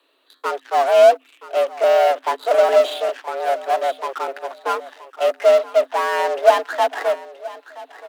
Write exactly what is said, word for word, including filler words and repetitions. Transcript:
en forêt, et que enfin, selon les chiffres, on est autour de cinquante pour cent, et que c'est un bien très très